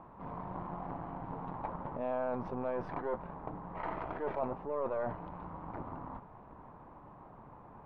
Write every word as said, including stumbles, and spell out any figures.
and some nice grip grip on the floor there.